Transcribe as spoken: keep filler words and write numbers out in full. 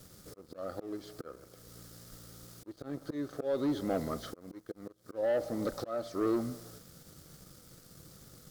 of thy Holy Spirit. We thank thee for these moments when we can withdraw from the classroom